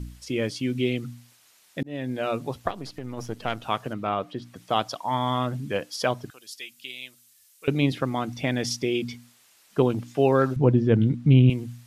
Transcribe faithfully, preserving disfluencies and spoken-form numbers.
C S U game. And then uh, we'll probably spend most of the time talking about just the thoughts on the South Dakota State game, what it means for Montana State going forward. What does it mean